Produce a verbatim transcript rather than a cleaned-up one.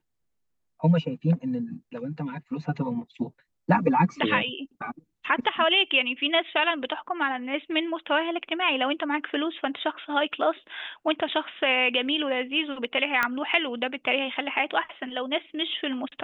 هم شايفين ان لو انت معاك فلوس هتبقى مبسوط. لا بالعكس ده يعني. حقيقي حتى حواليك، يعني في ناس فعلا بتحكم على الناس من مستواها الاجتماعي. لو انت معاك فلوس فانت شخص هاي كلاس وانت شخص جميل ولذيذ، وبالتالي هيعاملوه حلو، وده بالتالي هيخلي حياته احسن. لو ناس مش في المستوى